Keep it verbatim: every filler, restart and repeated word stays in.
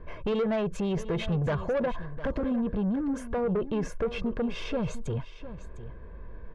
или найти источник дохода, который непременно стал бы источником счастья.